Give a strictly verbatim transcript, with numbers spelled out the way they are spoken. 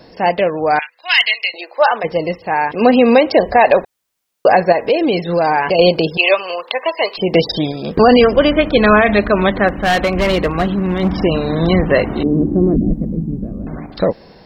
sadarwa ko a dandali ko a majalisa muhimmancin kada a zaɓe mai zuwa ga yadda hiranmu ta kasance da shi. Wani yunkuri kake na wayar da kan matasa dangane da muhimmancin yin zaɓe musamman da aka ɗage zaɓe?